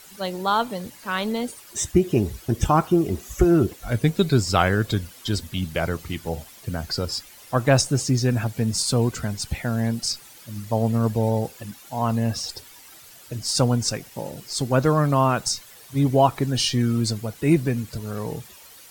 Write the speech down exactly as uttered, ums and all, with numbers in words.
like love and kindness. Speaking and talking and food. I think the desire to just be better people connects us. Our guests this season have been so transparent and vulnerable and honest and so insightful. So whether or not we walk in the shoes of what they've been through,